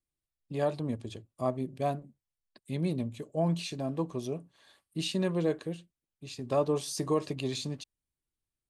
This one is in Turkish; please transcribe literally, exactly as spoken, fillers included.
Yardım yapacak. Abi ben eminim ki on kişiden dokuzu işini bırakır. İşte daha doğrusu sigorta girişini